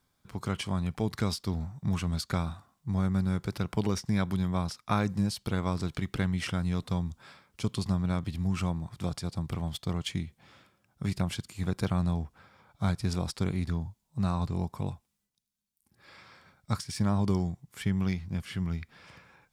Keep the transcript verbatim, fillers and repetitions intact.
Pokračovanie podcastu Mužom bodka es ká. Moje meno je Peter Podlesný a budem vás aj dnes prevádzať pri premýšľaní o tom, čo to znamená byť mužom v dvadsiatom prvom storočí. Vítam všetkých veteránov a aj tie z vás, ktoré idú náhodou okolo. Ak ste si náhodou všimli, nevšimli,